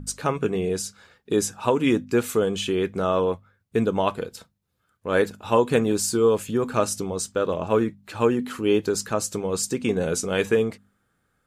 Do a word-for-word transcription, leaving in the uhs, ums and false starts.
companies is how do you differentiate now in the market, right? How can you serve your customers better? How you how you create this customer stickiness? And I think